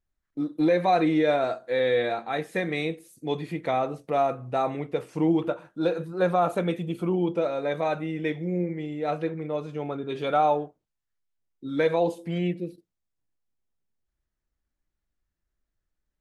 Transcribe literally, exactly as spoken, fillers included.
Levaria é, as sementes modificadas para dar muita fruta, le- levar semente de fruta, levar de legume, as leguminosas de uma maneira geral, levar os pintos.